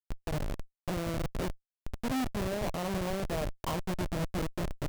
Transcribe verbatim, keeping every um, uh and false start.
And, and it's pretty cool. I don't know that I can